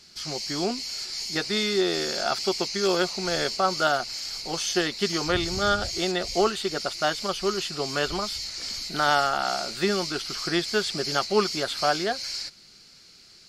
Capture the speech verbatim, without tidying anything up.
χρησιμοποιούν, γιατί αυτό το οποίο έχουμε πάντα ως κύριο μέλημα είναι όλες οι εγκαταστάσεις μας, όλες οι δομές μας να δίνονται στους χρήστες με την απόλυτη ασφάλεια.